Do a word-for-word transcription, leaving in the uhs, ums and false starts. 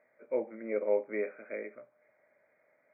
het openbaar rood weergegeven.